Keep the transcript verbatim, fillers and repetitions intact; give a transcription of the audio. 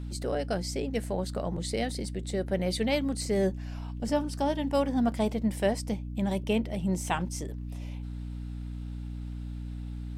historiker, seniorforsker og museumsinspektør på Nationalmuseet, og så har hun skrevet den bog, der hedder Margrethe den Første, en regent af hendes samtid.